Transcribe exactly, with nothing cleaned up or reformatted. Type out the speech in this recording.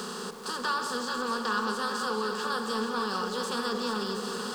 这当时是怎么打？好像是我看了监控有，就先在店里